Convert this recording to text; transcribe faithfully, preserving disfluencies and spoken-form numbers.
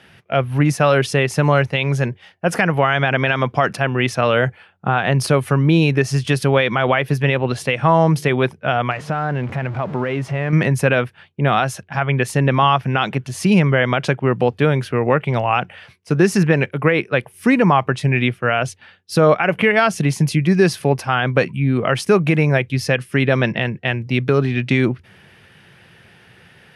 of resellers say similar things. And that's kind of where I'm at. I mean, I'm a part-time reseller. Uh, and so for me, this is just a way my wife has been able to stay home, stay with uh, my son and kind of help raise him instead of, you know, us having to send him off and not get to see him very much like we were both doing because we were working a lot. So this has been a great like freedom opportunity for us. So out of curiosity, since you do this full time, but you are still getting, like you said, freedom and and and the ability to do